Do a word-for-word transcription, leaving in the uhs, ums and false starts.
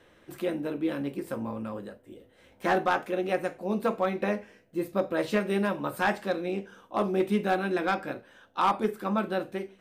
इसके अंदर भी आने की संभावना हो जाती है। खैर, बात करेंगे ऐसा कौन सा पॉइंट है जिस पर प्रेशर देना, मसाज करनी है और मेथी दाना लगाकर आप इस कमर दर्द से